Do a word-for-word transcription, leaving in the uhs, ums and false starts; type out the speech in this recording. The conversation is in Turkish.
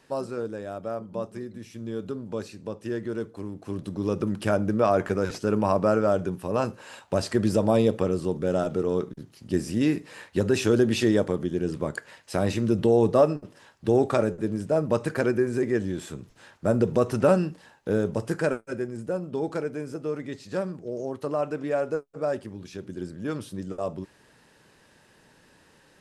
Olmaz öyle ya. Ben Batı'yı düşünüyordum. Başı, Batı'ya göre kur, kurguladım kendimi. Arkadaşlarıma haber verdim falan. Başka bir zaman yaparız o beraber o geziyi. Ya da şöyle bir şey yapabiliriz bak. Sen şimdi doğudan Doğu Karadeniz'den Batı Karadeniz'e geliyorsun. Ben de batıdan e, Batı Karadeniz'den Doğu Karadeniz'e doğru geçeceğim. O ortalarda bir yerde belki buluşabiliriz biliyor musun? İlla